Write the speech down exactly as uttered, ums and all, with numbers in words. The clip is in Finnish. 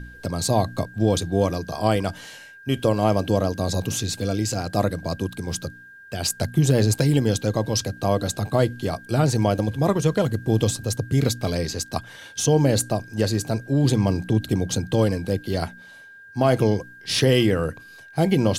tämän saakka vuosi vuodelta aina. Nyt on aivan tuoreeltaan saatu siis vielä lisää tarkempaa tutkimusta tästä kyseisestä ilmiöstä, joka koskettaa oikeastaan kaikkia länsimaita, mutta Markus Jokelakin puhuu tuossa tästä pirstaleisesta somesta, ja siis tämän uusimman tutkimuksen toinen tekijä Michael Shyer, hänkin